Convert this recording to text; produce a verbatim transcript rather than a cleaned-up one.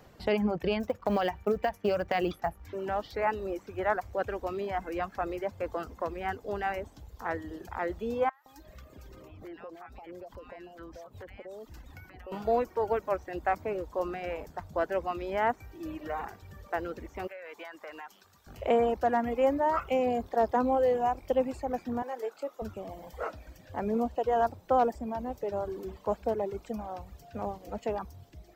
mayores nutrientes como las frutas y hortalizas. No llegan ni siquiera a las cuatro comidas, habían familias que comían una vez al, al día, de las familias que comen dos o tres, pero muy poco el porcentaje que come las cuatro comidas y la, la nutrición que deberían tener. Eh, para la merienda eh, tratamos de dar tres veces a la semana leche, porque a mí me gustaría dar toda la semana, pero el costo de la leche no, no, no llegamos.